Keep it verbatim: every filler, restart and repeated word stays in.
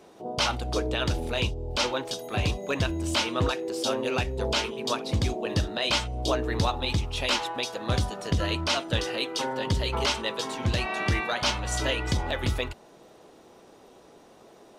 Time to put down a flame, no one to blame. We're not the same, I'm like the sun, you're like the rain. Be watching you in a maze, wondering what made you change. Make the most of today, love don't hate, give don't take. It's never too late to rewrite your mistakes. Everything